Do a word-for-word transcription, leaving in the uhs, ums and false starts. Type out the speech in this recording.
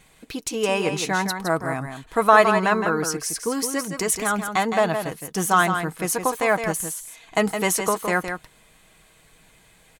P T A Insurance Program, providing members exclusive discounts and benefits designed for physical therapists and physical therapists.